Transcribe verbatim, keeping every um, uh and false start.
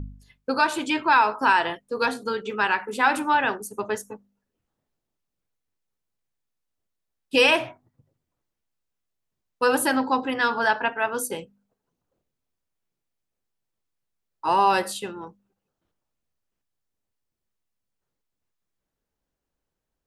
Tu gosta de qual, Clara? Tu gosta do de maracujá ou de morango? Você pode escolher. Quê? Pois você não compre, não. Vou dar pra, pra você. Ótimo.